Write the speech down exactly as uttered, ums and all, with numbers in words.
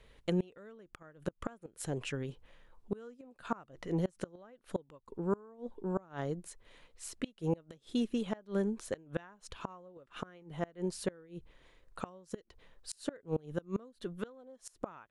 In the early part of the present century, William Cobbett, in his delightful book Rural Rides, speaking of the heathy headlands and vast hollow of Hindhead in Surrey, calls it certainly the most villainous spot